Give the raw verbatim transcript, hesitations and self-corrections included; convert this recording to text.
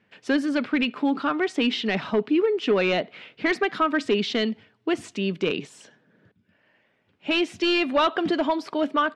So this is a pretty cool conversation. I hope you enjoy it. Here's my conversation with Steve Deace. Hey, Steve, welcome to the Homeschool with Mach